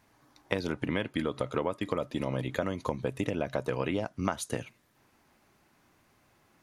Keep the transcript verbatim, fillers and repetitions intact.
Es el primer piloto acrobático latinoamericano en competir en la categoría Máster.